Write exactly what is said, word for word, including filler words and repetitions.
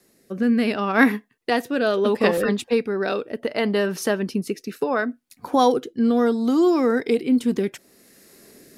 than they are. That's what a local okay. French paper wrote at the end of seventeen sixty-four. Quote, nor lure it into their